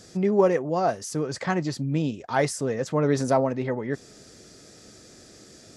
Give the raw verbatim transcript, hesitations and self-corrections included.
knew what it was. So it was kind of just me isolated. That's one of the reasons I wanted to hear what you're